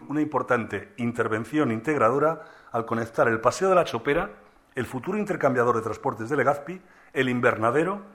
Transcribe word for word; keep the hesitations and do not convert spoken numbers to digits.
una importante intervención integradora al conectar el Paseo de la Chopera, el futuro intercambiador de transportes de Legazpi, el invernadero